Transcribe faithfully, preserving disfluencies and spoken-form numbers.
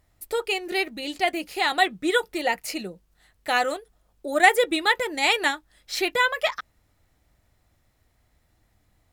স্বাস্থ্যকেন্দ্রের বিলটা দেখে আমার বিরক্তি লাগছিল, কারণ ওরা যে বীমাটা নেয় না সেটা আমাকে